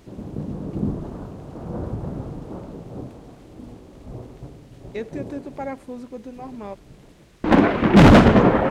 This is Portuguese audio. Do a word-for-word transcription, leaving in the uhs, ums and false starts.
Eu tenho tanto parafuso quanto normal.